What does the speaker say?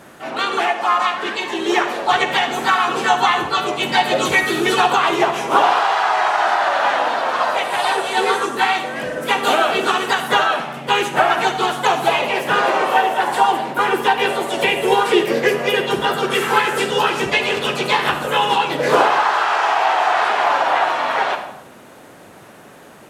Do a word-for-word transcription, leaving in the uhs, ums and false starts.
Vamos reparar, fiquem de linha. Pode pegar o cara no meu bairro, quando que teve duzentos mil na Bahia. Você quer eu me amando bem, quer toda a visualização. Não espera que eu trouxe também. Questão de visualização, eu não sabia, sou sujeito homem. Espírito tanto desconhecido, hoje tem grito de guerra com meu nome.